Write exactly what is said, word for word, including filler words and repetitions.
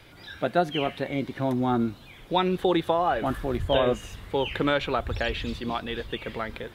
But it does go up to Anticon one. one forty-five. one forty-five. For commercial applications, you might need a thicker blanket.